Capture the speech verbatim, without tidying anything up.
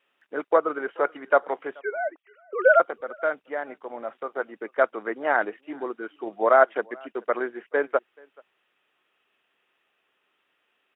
nel quadro delle sue attività professionali, per tanti anni come una sorta di peccato veniale, simbolo del suo vorace appetito per l'esistenza